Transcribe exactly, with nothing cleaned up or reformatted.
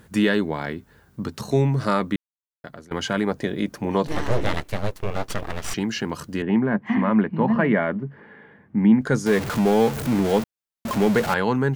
די איי וואי בתחום הביולוגיה. אז למשל אם את תראי תמונות, תראי תמונות של אנשים שמחדירים לעצמם לתוך היד, מין כזה כמו תנועות, כמו באיירון מן,